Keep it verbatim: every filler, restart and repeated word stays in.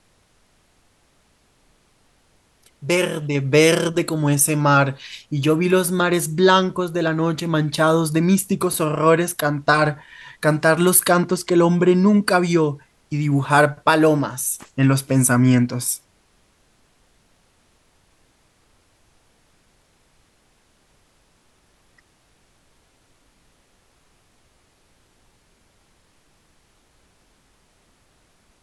Verde, verde como ese mar, y yo vi los mares blancos de la noche manchados de místicos horrores cantar, cantar los cantos que el hombre nunca vio y dibujar palomas en los pensamientos.